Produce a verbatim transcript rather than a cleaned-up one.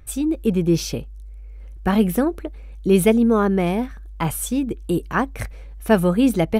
toxines et des déchets. Par exemple, les aliments amers, acides et âcres favorisent la perméabilité